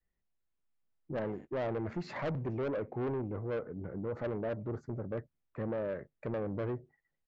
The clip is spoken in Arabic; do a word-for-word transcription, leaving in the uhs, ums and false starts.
يعني يعني ما فيش حد اللي هو الايقوني اللي هو اللي هو فعلا لعب دور السنتر باك كما كما ينبغي.